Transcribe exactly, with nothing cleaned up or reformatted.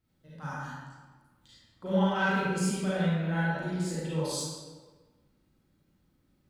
Pa, kung ang ating isipan ay nananatili sa Diyos,